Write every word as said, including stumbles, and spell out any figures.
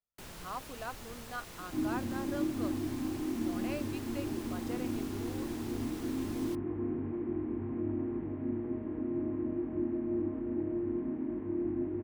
ह्या फुलाक म्हूण ना आकार ना रंग, कोणेय विकतें घेवपाचें रे हें फूल?